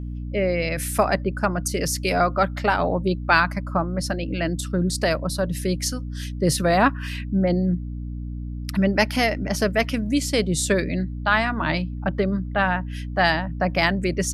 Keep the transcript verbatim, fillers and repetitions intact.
øh, for at det kommer til at ske. Jeg er jo godt klar over, at vi ikke bare kan komme med sådan en eller anden tryllestav, og så er det fikset, desværre. Men, men hvad, kan, altså, hvad kan vi sætte i søen, dig og mig, og dem, der, der, der gerne vil det